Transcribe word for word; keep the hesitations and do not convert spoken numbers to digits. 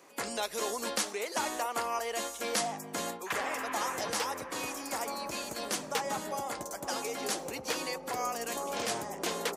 नखरों नूं पूरे लाडां नाल रखिया वैन दा इलाज पीजीआई भी नहीं हुंदा आपां कट्टांगे जरूर जी ने पाल रखिया।